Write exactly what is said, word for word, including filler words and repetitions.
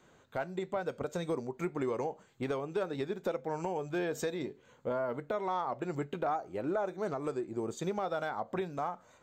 கண்டிப்பாக இந்த பிரச்சனைக்கு ஒரு முற்றுப்புள்ளி வரும். இதை வந்து அந்த எதிர்த்தரப்புனும் வந்து சரி விட்டுறலாம் அப்படின்னு விட்டுட்டா எல்லாருக்குமே நல்லது. இது ஒரு சினிமா தானே அப்படின்னு தான்